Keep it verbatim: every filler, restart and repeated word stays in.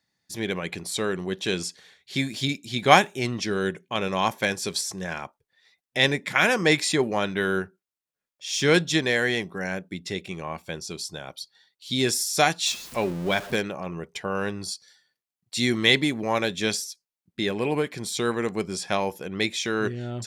me to my concern, which is he he he got injured on an offensive snap, and it kind of makes you wonder, should Janarion Grant be taking offensive snaps? He is such a weapon on returns. Do you maybe want to just be a little bit conservative with his health and make sure yeah.